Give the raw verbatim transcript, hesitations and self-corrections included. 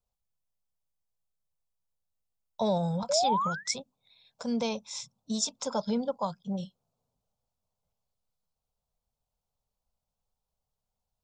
어, 확실히 그렇지. 근데 이집트가 더 힘들 것 같긴 해.